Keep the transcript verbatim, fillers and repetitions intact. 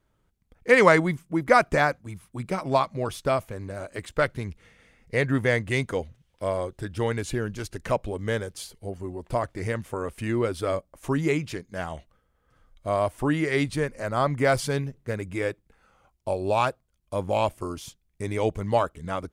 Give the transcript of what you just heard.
Anyway, we've we've got that. We've we got a lot more stuff, and uh, expecting Andrew Van Ginkel uh, to join us here in just a couple of minutes. Hopefully, we'll talk to him for a few as a free agent now. Uh, free agent, and I'm guessing going to get a lot of offers in the open market. Now, the